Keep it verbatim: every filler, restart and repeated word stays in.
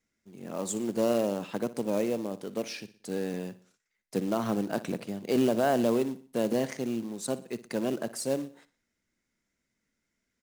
يعني اظن ده حاجات طبيعية ما تقدرش ت- تمنعها من اكلك يعني، الا بقى لو انت داخل مسابقة كمال اجسام.